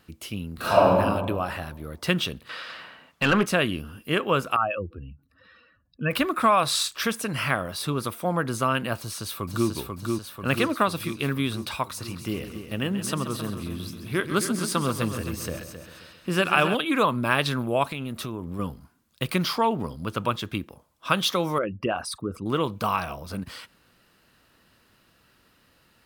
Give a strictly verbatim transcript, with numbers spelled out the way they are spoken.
eighteen, Now Do I Have Your Attention? And let me tell you, it was eye-opening. And I came across Tristan Harris, who was a former design ethicist for Google. For Google. And I came across a few interviews and talks that he did. And in some of those interviews, here, listen to some of the things that he said. He said, I want you to imagine walking into a room, a control room with a bunch of people, hunched over a desk with little dials. And